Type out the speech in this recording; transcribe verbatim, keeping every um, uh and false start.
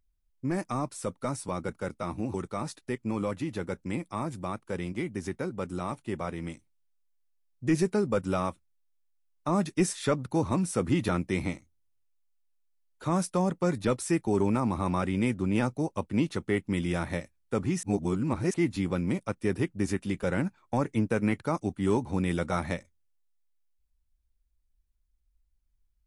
मैं आप सबका स्वागत करता हूं पॉडकास्ट टेक्नोलॉजी जगत में। आज बात करेंगे डिजिटल बदलाव के बारे में। डिजिटल बदलाव, आज इस शब्द को हम सभी जानते हैं, खासतौर पर जब से कोरोना महामारी ने दुनिया को अपनी चपेट में लिया है, तभी मोबाइल महज के जीवन में अत्यधिक डिजिटलीकरण और इंटरनेट का उपयोग होने लगा है।